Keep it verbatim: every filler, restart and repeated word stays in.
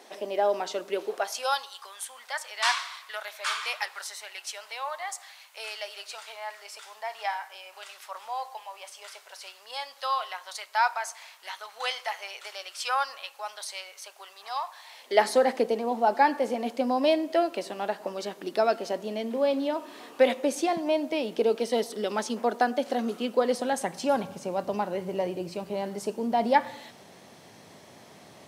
Ha generado mayor preocupación y consultas era lo referente al proceso de elección de horas. Eh, la Dirección General de Secundaria eh, bueno, informó cómo había sido ese procedimiento, las dos etapas, las dos vueltas de, de la elección, eh, cuándo se, se culminó. Las horas que tenemos vacantes en este momento, que son horas, como ella explicaba, que ya tienen dueño, pero especialmente, y creo que eso es lo más importante, es transmitir cuáles son las acciones que se va a tomar desde la Dirección General de Secundaria